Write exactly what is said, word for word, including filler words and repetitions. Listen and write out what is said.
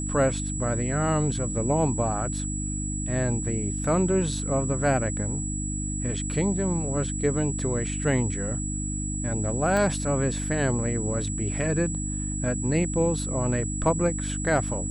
pressed by the arms of the Lombards and the thunders of the Vatican, his kingdom was given to a stranger, and the last of his family was beheaded at Naples on a public scaffold.